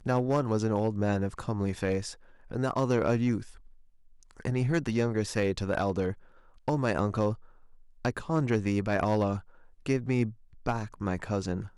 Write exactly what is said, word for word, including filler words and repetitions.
Now one was an old man of comely face, and the other a youth. And he heard the younger say to the elder, O my uncle, I conjure thee by Allah, give me back my cousin.